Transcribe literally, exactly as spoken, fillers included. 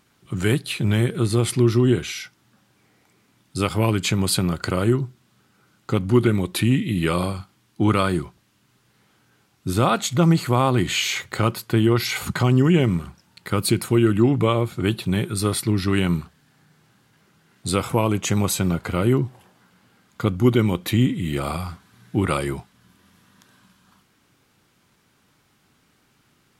Već ne zaslužuješ. Zahvalit ćemo se na kraju, kad budemo ti i ja u raju. Zač da mi hvališ, kad te još vkanjujem, kad si tvoju ljubav već ne zaslužujem. Zahvalit ćemo se na kraju, kad budemo ti i ja u raju.